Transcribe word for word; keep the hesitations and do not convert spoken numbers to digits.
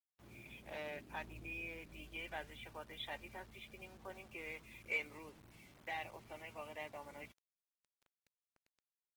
پدیده دیگه وزش باد شدید هست پیش بینی می‌کنیم که امروز در استان‌های واقع در دامنه‌های